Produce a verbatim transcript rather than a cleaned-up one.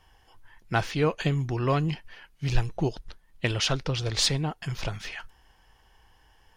Nació en Boulogne-Billancourt, en los altos del Sena, en Francia.